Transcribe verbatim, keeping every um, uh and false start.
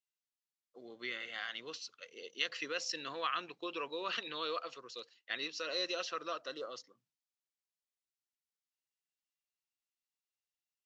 وبي يعني بُص ي يكفي بس إن هو عنده قدرة جوّه إن هو يوقّف الرصاص، يعني دي بصرا هي دي أشهر لقطة ليه أصلًا.